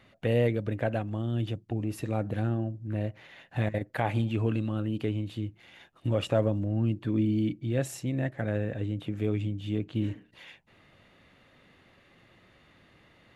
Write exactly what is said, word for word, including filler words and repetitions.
Pega, brincar da manja, polícia e ladrão, né? É, carrinho de rolimã ali que a gente gostava muito. E, e assim, né, cara, a gente vê hoje em dia que